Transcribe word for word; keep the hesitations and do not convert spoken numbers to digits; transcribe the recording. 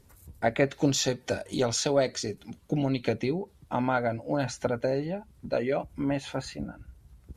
Aquest concepte i el seu èxit comunicatiu amaguen una estratègia d'allò més fascinant.